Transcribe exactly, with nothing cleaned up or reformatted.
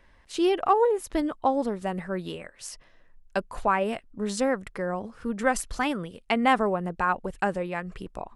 She had always been older than her years, a quiet, reserved girl who dressed plainly and never went about with other young people.